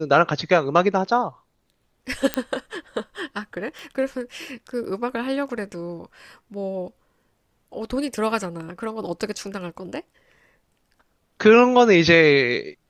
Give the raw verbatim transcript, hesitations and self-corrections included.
나랑 같이 그냥 음악이나 하자. 아, 그래? 그러면 그 음악을 하려고 그래도 뭐, 어, 돈이 들어가잖아. 그런 건 어떻게 충당할 건데? 그런 거는 이제